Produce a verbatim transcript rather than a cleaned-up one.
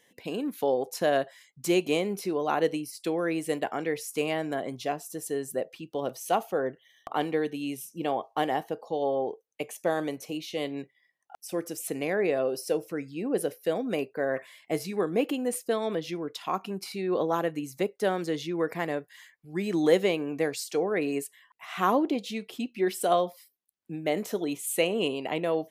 painful to dig into a lot of these stories and to understand the injustices that people have suffered under these, you know, unethical experimentation sorts of scenarios. So for you as a filmmaker, as you were making this film, as you were talking to a lot of these victims, as you were kind of reliving their stories, how did you keep yourself mentally sane? I know